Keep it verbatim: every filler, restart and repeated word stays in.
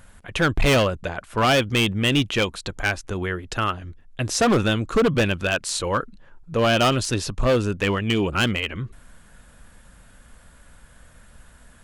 I turn pale at that, for I have made many jokes to pass the weary time, and some of them could have been of that sort, though I had honestly supposed that they were new when I made them.